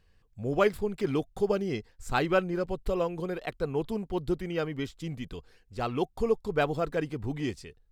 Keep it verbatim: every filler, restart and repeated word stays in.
Mobile ফোনকে লক্ষ্য বানিয়ে cyber নিরাপত্তা লঙ্ঘনের একটা নতুন পদ্ধতি নিয়ে আমি বেশ চিন্তিত, যা লক্ষ লক্ষ ব্যবহারকারীকে ভুগিয়েছে।